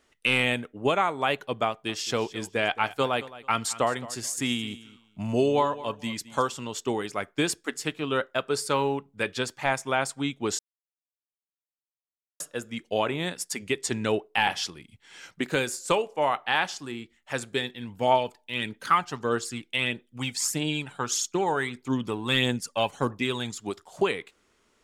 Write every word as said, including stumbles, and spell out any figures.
And what I like about this show is that I feel like I'm starting to see more of these personal stories. Like this particular episode that just passed last week was as the audience to get to know Ashley, because so far Ashley has been involved in controversy and we've seen her story through the lens of her dealings with Quick.